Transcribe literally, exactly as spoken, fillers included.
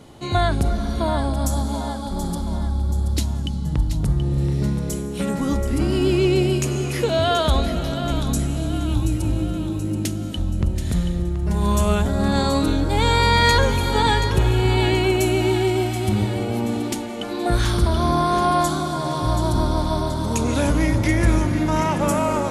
My heart, it will be complete, or I'll never give my heart. Let me give my heart.